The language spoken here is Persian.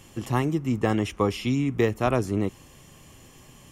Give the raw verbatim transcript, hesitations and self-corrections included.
دلتنگ دیدنش باشی بهتر از اینه.